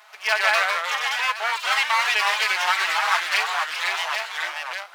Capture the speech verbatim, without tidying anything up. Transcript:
किया जाएगा। बहुत बड़ी मांग लेकर